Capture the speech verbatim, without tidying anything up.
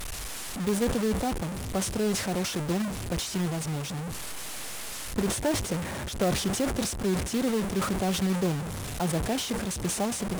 Без этого этапа построить хороший дом почти невозможно. Представьте, что архитектор спроектировал трехэтажный дом, а заказчик расписался под